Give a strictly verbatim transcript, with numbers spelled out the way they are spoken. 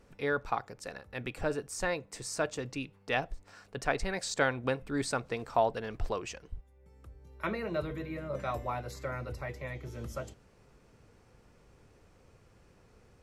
air pockets in it, and because it sank to such a deep depth, the Titanic's stern went through something called an implosion. I made another video about why the stern of the Titanic is in such